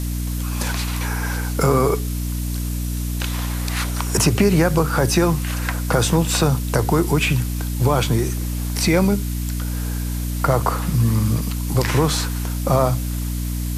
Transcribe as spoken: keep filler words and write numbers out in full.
Теперь я бы хотел коснуться такой очень важной темы, как вопрос о